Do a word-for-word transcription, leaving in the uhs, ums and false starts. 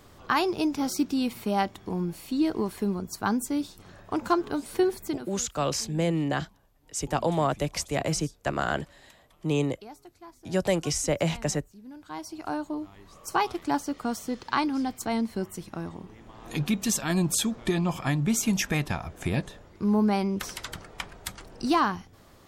Ein Intercity fährt um vier Uhr fünfundzwanzig und kommt um fünfzehn Uhr. Uskalsi mennä sitä omaa tekstiä esittämään, niin jotenkin se ehkä se... siebenunddreißig Euro. Zweite Klasse kostet hundertzweiundvierzig Euro. Gibt es einen Zug, der noch ein bisschen später abfährt? Moment. Ja,